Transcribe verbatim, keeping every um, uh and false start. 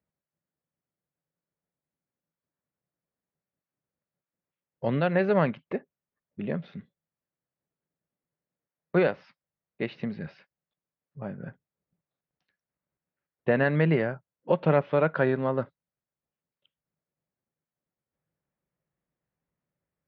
Onlar ne zaman gitti? Biliyor musun? Bu yaz. Geçtiğimiz yaz. Vay be. Denenmeli ya. O taraflara kayılmalı.